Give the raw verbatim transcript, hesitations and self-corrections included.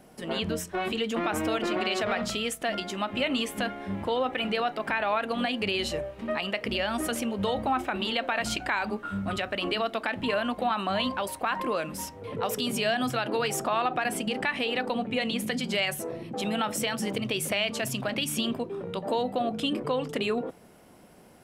Unidos, filho de um pastor de igreja batista e de uma pianista, Cole aprendeu a tocar órgão na igreja. Ainda criança, se mudou com a família para Chicago, onde aprendeu a tocar piano com a mãe aos quatro anos. Aos quinze anos, largou a escola para seguir carreira como pianista de jazz. De mil novecentos e trinta e sete a cinquenta e cinco, tocou com o King Cole Trio,